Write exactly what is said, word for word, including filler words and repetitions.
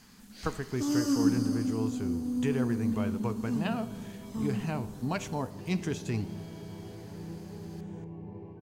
perfectly straightforward individuals who did everything by the book, but now you have much more interesting